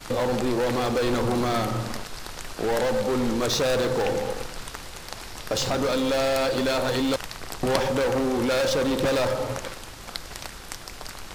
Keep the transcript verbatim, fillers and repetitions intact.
الأرض وما بينهما ورب المشارق. أشهد أن لا إله إلا الله وحده لا شريك له